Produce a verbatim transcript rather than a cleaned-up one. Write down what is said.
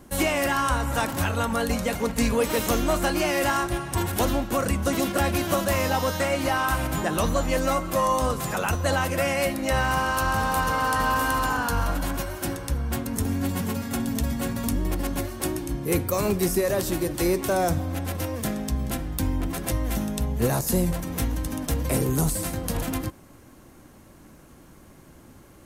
Quisiera sacar la malilla contigo y que el sol no saliera. Ponme un porrito y un traguito de la botella, y a los dos bien locos, jalarte la greña. Y como quisiera, chiquitita. La C, el dos.